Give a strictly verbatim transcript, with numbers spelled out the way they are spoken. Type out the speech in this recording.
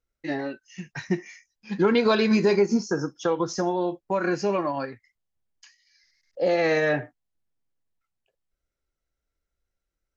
Eh, L'unico limite che esiste se- ce lo possiamo porre solo noi. Eh,